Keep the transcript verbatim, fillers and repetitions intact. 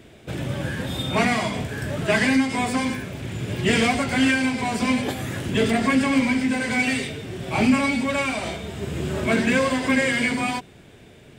మనం జగనన్న కోసం, ఈ లోక కళ్యాణం కోసం, ఈ ప్రపంచంలో మంచి జరగాలి, అందరం కూడా మరి దేవుడు ఒక్కడే అనే భావం